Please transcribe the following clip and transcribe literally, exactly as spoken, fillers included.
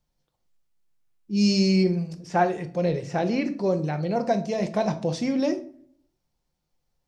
Y sal, poner, salir con la menor cantidad de escalas posible